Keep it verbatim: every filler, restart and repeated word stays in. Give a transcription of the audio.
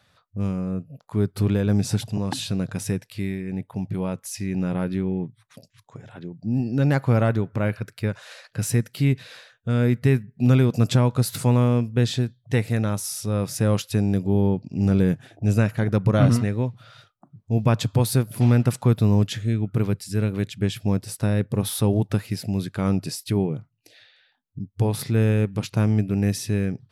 Uh, което Леля ми също носеше на касетки, ни компилации на радио, кое радио? На някое радио правиха такива касетки uh, и те, нали, отначало касетофона беше техен, аз uh, все още не го, нали, не знаех как да боравя mm-hmm. с него, обаче после в момента, в който научих и го приватизирах, вече беше в моята стая и просто се лутах и с музикалните стилове. После баща ми донесе